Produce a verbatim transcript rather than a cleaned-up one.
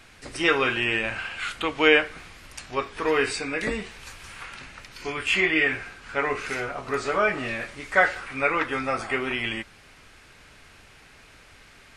делали, чтобы вот трое сыновей получили хорошее образование, и как в народе у нас говорили,